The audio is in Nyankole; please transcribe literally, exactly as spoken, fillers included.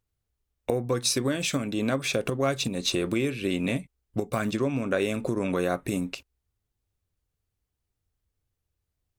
Obubokisi bw'enshonda bushatu obwa kinekye bwiriraine bupangirwe omunda y'enkurungo ya pink.